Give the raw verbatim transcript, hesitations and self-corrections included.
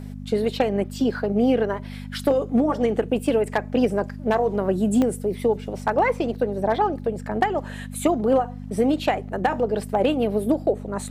чрезвычайно тихо, мирно, что можно интерпретировать как признак народного единства и всеобщего согласия. Никто не возражал, никто не скандалил. Все было замечательно. Да, благорастворение воздухов у нас